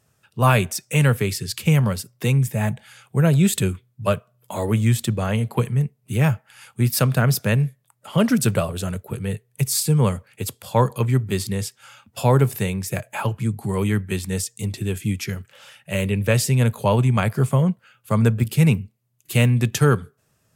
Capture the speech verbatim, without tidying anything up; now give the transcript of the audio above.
Lights, interfaces, cameras, things that we're not used to. But are we used to buying equipment? Yeah. We sometimes spend hundreds of dollars on equipment. It's similar. It's part of your business, part of things that help you grow your business into the future. And investing in a quality microphone from the beginning can deter